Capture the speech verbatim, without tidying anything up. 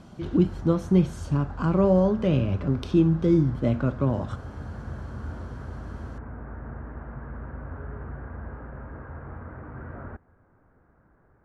Wythnos nesaf ar ôl deg ond cyn deuddeg o'r gloch.